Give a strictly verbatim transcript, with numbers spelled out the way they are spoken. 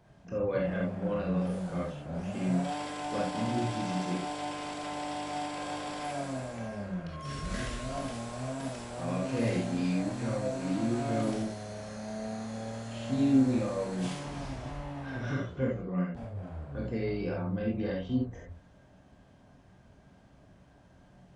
Though I have won a lot of cards from him, but only easily. Okay, here you go, here you go. Here we go. Perfect run. Okay, uh, maybe I hit